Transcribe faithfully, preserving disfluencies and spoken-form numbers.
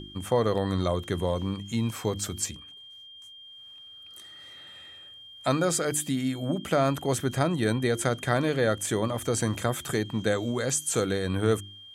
und Forderungen laut geworden, ihn vorzuziehen. Anders als die E U plant Großbritannien derzeit keine Reaktion auf das Inkrafttreten der U S-Zölle in Höhe